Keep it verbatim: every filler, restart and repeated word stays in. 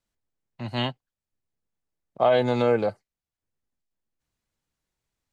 Hı hı. Aynen öyle.